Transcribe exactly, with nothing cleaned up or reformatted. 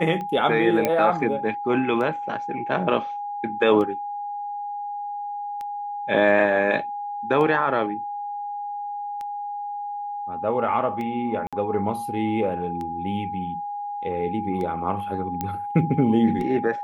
انت يا عم، ايه تخيل ايه انت يا عم واخد ده؟ ده كله بس عشان تعرف الدوري. آه دوري عربي. دوري عربي يعني دوري مصري، آه، ليبي. آه ليبي ايه يعني؟ ما اعرفش حاجه في الدوري. ليبي ليبي. ايه بس؟